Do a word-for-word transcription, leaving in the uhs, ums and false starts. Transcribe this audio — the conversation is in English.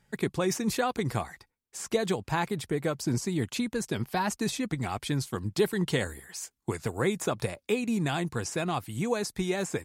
Marketplace and shopping cart. Schedule package pickups and see your cheapest and fastest shipping options from different carriers. With rates up to eighty-nine percent off U S P S and